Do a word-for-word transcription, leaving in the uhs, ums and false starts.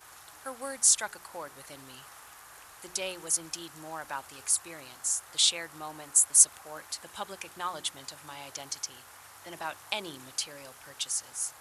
Her words struck a chord within me. The day was indeed more about the experience, the shared moments, the support, the public acknowledgement of my identity, than about any material purchases.